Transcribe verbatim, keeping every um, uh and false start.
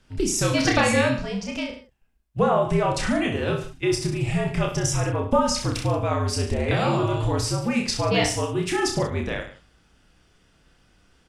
It'd be so crazy. You have to buy your own plane ticket? Well, the alternative is to be handcuffed inside of a bus for twelve hours a day oh. over the course of weeks while yeah. they slowly transport me there.